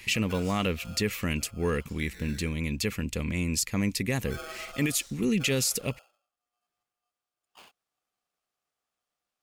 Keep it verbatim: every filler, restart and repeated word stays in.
of a lot of different work we've been doing in different domains coming together. And it's really just a